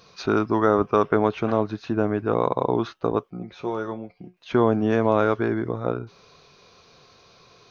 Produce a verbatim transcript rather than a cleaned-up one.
see tugevdab emotsionaalseid sidemeid ja austavat ning sooja kommunikatsiooni ema ja beebi vahel.